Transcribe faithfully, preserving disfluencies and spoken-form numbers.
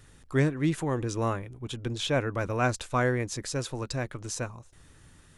Grant reformed his line, which had been shattered by the last fiery and successful attack of the South.